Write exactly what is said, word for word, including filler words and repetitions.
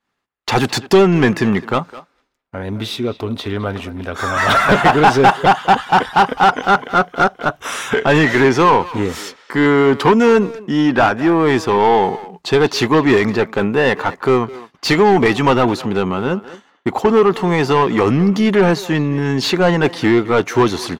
자주 듣던 멘트입니까? 아, 엠비씨가 돈 제일 많이 줍니다. 그나마. 그래서 아니 그래서 예. 그 저는 이 라디오에서 제가 직업이 여행 작가인데 가끔 지금은 매주마다 하고 있습니다만은 이 코너를 통해서 연기를 할 수 있는 시간이나 기회가 주어졌을